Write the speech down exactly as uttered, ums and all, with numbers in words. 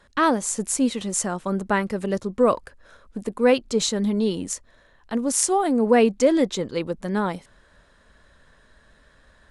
Alice had seated herself on the bank of a little brook, with the great dish on her knees, and was sawing away diligently with the knife.